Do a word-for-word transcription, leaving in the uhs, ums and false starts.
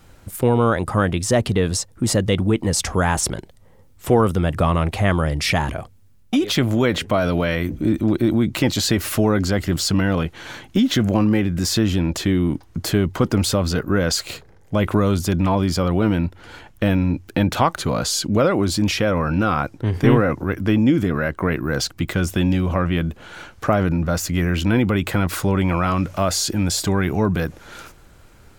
former and current executives who said they'd witnessed harassment. Four of them had gone on camera in shadow. Each of which, by the way, we can't just say four executives summarily, each of one made a decision to to put themselves at risk, like Rose did and all these other women, and and talk to us, whether it was in shadow or not. Mm-hmm. They were at, they knew they were at great risk because they knew Harvey had private investigators and anybody kind of floating around us in the story orbit.